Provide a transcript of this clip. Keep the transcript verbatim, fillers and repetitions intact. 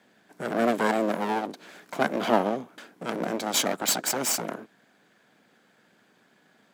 uh, renovating the old Clinton Hall um, into the Shocker Success Center.